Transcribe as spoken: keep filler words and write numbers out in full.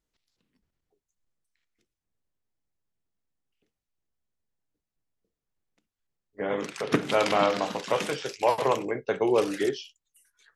جامد. طب انت ما ما فكرتش تتمرن وانت جوه الجيش؟